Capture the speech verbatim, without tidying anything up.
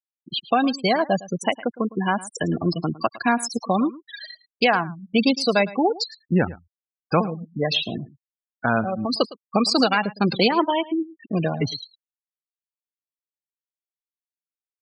Ich freue mich sehr, dass du Zeit gefunden hast, in unseren Podcast zu kommen. Ja, dir geht's soweit gut? Ja, doch. Sehr schön. Ähm, kommst, du, kommst du gerade von Dreharbeiten? Oder? Ich